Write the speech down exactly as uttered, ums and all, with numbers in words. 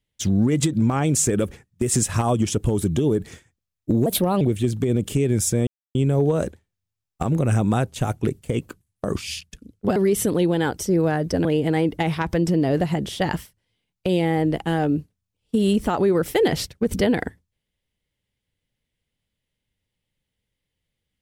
rigid mindset of this is how you're supposed to do it. What's wrong with just being a kid and saying, you know what, I'm going to have my chocolate cake first? Well, I recently went out to uh, Denali, and I, I happened to know the head chef, and um, he thought we were finished with dinner.